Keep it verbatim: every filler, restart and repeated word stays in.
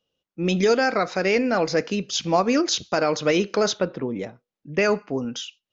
Millora referent als equips mòbils per als vehicles patrulla: deu punts.